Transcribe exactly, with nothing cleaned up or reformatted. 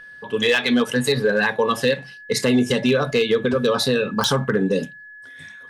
oportunidad que me ofreces de dar a conocer esta iniciativa que yo creo que va a ser, va a sorprender.